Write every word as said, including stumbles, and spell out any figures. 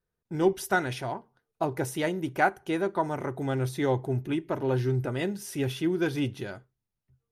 No obstant això, el que s'hi ha indicat queda com a recomanació a complir per l'Ajuntament si així ho desitja.